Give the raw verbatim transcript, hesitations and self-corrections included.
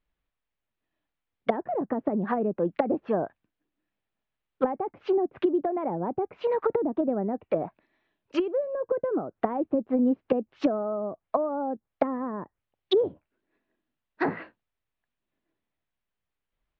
だから傘に入れと言ったでしょう。私の付き人なら私のことだけではなくて、自分のことも大切にしてちょうだい。